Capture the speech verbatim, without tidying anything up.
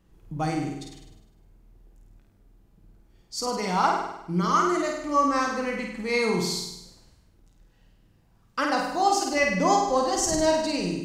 by nature. So they are non-electromagnetic waves, and of course they do possess energy.